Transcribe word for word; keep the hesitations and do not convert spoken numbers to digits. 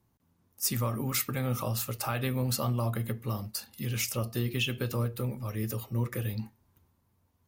Sie war ursprünglich als Verteidigungsanlage geplant, ihre strategische Bedeutung war jedoch nur gering.